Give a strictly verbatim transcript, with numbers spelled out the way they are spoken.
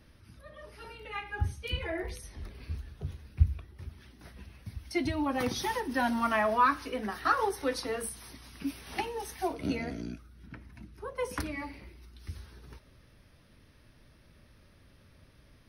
I'm coming back upstairs to do what I should have done when I walked in the house, which is hang this coat here, put this here,